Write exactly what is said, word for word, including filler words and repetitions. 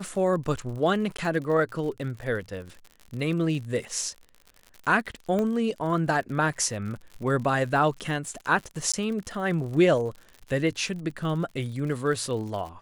therefore but one categorical imperative, namely this: act only on that maxim whereby thou canst at the same time will that it should become a universal law.